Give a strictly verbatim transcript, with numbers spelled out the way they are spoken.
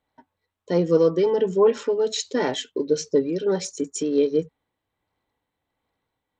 Та й Володимир Вольфович теж у достовірності цієї